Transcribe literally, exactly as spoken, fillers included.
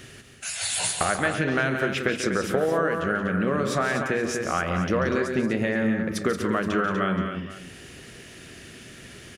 I've mentioned Manfred Spitzer before, a German neuroscientist. I enjoy listening to him. It's good for my German.